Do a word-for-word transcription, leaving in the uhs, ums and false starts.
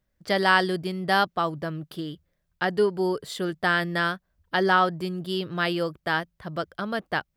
ꯖꯂꯥꯂꯨꯗꯗꯤꯟꯗ ꯄꯥꯎꯗꯝꯈꯤ, ꯑꯗꯨꯕꯨ ꯁꯨꯜꯇꯥꯟꯅ ꯑꯂꯥꯎꯗꯗꯤꯟꯒꯤ ꯃꯥꯢꯌꯣꯛꯇ ꯊꯕꯛ ꯑꯃꯇ